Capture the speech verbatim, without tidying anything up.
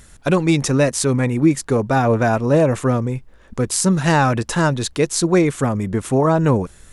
I don't mean to let so many weeks go by without a letter from me, but somehow the time just gets away from me before I know it.